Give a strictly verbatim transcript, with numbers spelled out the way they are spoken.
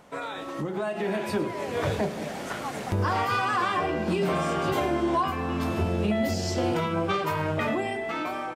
We're glad you're here too. I used to walk in the shade.